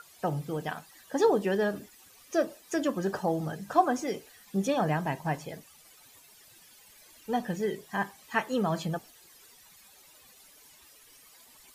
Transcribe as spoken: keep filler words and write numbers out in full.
动作这样。可是我觉得这这就不是抠门，抠门是你今天有两百块钱，那可是他他一毛钱都